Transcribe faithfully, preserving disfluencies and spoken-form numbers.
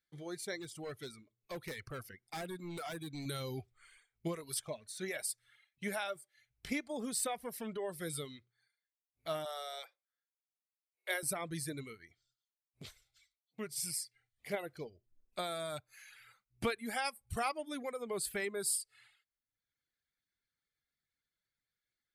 Avoid saying it's dwarfism. Okay, perfect. I didn't I didn't know what it was called. So yes, you have people who suffer from dwarfism uh, as zombies in a movie, which is kind of cool. Uh, but you have probably one of the most famous